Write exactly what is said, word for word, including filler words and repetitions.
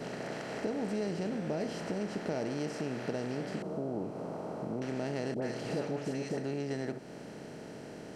Estamos viajando bastante, cara. E assim, pra mim que, pô, uma realidade que já consegui ser do Rio de Janeiro